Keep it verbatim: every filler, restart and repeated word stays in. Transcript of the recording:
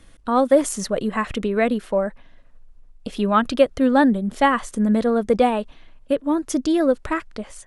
All this is what you have to be ready for. If you want to get through London fast in the middle of the day, it wants a deal of practice.